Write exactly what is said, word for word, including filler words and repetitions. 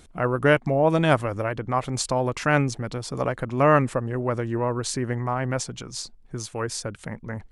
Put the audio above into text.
I regret more than ever that I did not install a transmitter so that I could learn from you whether you are receiving my messages, his voice said faintly.